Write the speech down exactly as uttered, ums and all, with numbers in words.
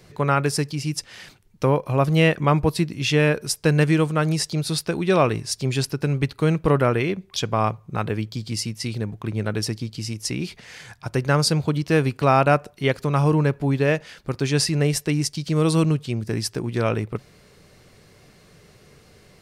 koná deset tisíc. To hlavně mám pocit, že jste nevyrovnaní s tím, co jste udělali. S tím, že jste ten Bitcoin prodali, třeba na devíti tisících nebo klidně na deseti tisících. A teď nám sem chodíte vykládat, jak to nahoru nepůjde, protože si nejste jistí tím rozhodnutím, který jste udělali.